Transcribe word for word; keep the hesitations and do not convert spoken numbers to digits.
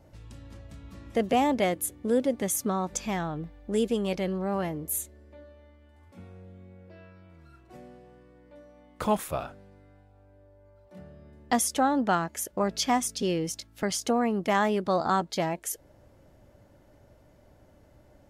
The bandits looted the small town, leaving it in ruins. Coffer. A strong box or chest used for storing valuable objects